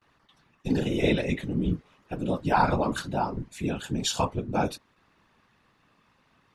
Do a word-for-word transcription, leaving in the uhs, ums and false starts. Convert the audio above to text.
In de reële economie hebben we dat jarenlang gedaan via een gemeenschappelijk buitenland.